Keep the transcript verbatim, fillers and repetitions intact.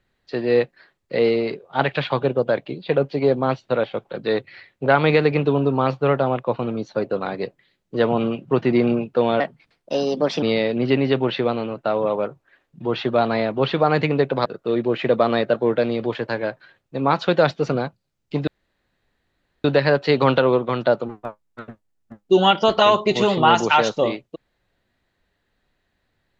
হচ্ছে যে এই আরেকটা শখের কথা আর কি, সেটা হচ্ছে গিয়ে মাছ ধরার শখটা। যে গ্রামে গেলে কিন্তু বন্ধু মাছ ধরাটা আমার কখনো মিস হইতো না আগে। যেমন প্রতিদিন তোমার এই বড়শি নিয়ে নিজে নিজে বড়শি বানানো, তাও আবার বড়শি বানায়, বড়শি বানাইতে কিন্তু একটা ভালো, তো ওই বড়শিটা বানায় তারপর ওটা নিয়ে বসে থাকা। যে মাছ হয়তো আসতেছে না, কিন্তু দেখা যাচ্ছে এই ঘন্টার উপর ঘন্টা তোমার তোমার তো তাও কিছু বড়শি নিয়ে মাছ বসে আসতো। আছি।